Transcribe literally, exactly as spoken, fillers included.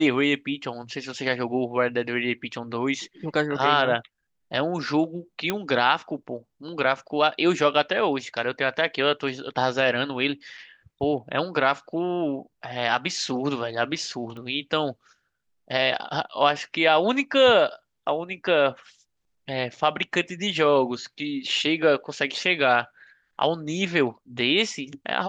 Dead Redemption, não sei se você já jogou o Red Dead Redemption dois. Nunca joguei, não. Cara, é um jogo que um gráfico, pô, um gráfico, ah, eu jogo até hoje, cara. Eu tenho até aqui, eu, tô, eu tava zerando ele. Pô, é um gráfico é, absurdo, velho, absurdo. Então, é, a- eu acho que a única, a única é, fabricante de jogos que chega, consegue chegar ao nível desse é a,